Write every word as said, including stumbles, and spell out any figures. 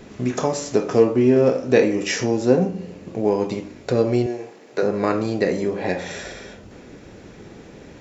because the career that you chosen will determine the money that you have